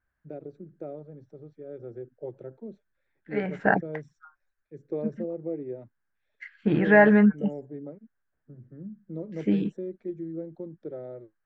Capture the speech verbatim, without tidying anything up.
dar resultados en esta sociedad es hacer otra cosa. Y otra cosa Exacto. es, es toda esa barbaridad. Sí, No, realmente no, me ima- ujú, no, no sí. pensé que yo iba a encontrar